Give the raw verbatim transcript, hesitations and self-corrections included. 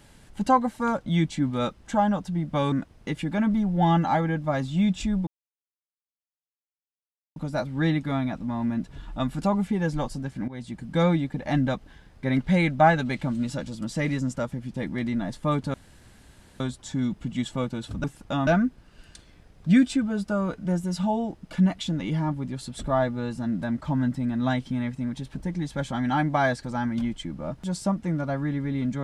Photographer, YouTuber, try not to be both. If you're going to be one, I would advise YouTube, because that's really growing at the moment. Um, photography, there's lots of different ways you could go. You could end up getting paid by the big companies such as Mercedes and stuff if you take really nice photos to produce photos for um, them. YouTubers though, there's this whole connection that you have with your subscribers and them commenting and liking and everything, which is particularly special. I mean, I'm biased because I'm a YouTuber. Just something that I really, really enjoy.